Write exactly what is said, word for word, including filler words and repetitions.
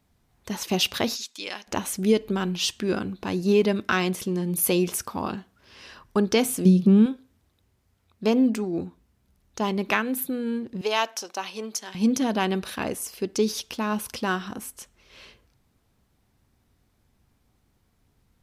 Das verspreche ich dir, das wird man spüren bei jedem einzelnen Sales Call. Und deswegen, wenn du deine ganzen Werte dahinter, hinter deinem Preis für dich glasklar hast,